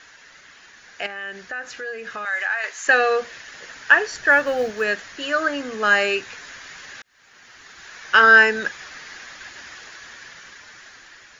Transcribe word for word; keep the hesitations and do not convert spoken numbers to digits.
And that's really hard. I, so I struggle with feeling like I'm